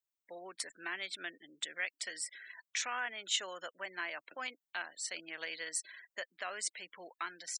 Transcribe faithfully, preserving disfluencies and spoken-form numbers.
boards of management and directors try and ensure that when they appoint uh, senior leaders, that those people understand